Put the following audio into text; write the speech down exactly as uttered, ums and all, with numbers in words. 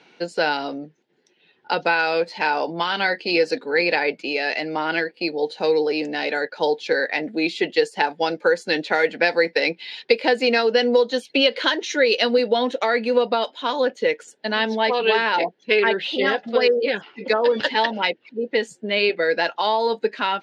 is um, about how monarchy is a great idea and monarchy will totally unite our culture and we should just have one person in charge of everything because, you know, then we'll just be a country and we won't argue about politics. And I'm it's like, wow, I can't wait yeah. to go and tell my papist neighbor that all of the conferences